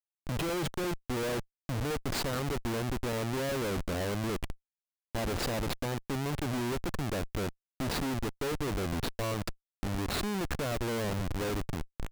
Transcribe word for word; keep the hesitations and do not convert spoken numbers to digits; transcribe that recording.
Joe's great joy heard the sound of the Underground Railroad bell in which, had a satisfactory interview with the conductor, received a favorable response, and was soon a traveler on his way to